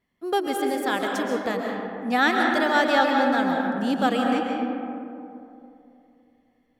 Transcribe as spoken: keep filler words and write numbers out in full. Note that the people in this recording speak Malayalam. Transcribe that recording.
കുടുംബ ബിസിനസ് അടച്ചുപൂട്ടാൻ ഞാൻ ഉത്തരവാദിയാകുമെന്നാണോ നീ പറയുന്നേ?